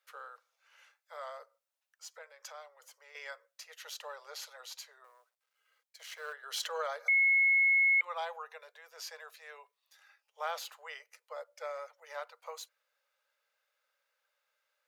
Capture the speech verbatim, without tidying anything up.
for uh, spending time with me and Teacher Story listeners to to share your story. I, you and I were going to do this interview last week, but uh, we had to post.